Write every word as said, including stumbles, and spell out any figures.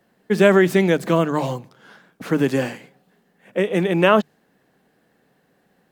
Here's everything that's gone wrong for the day. And, and, and now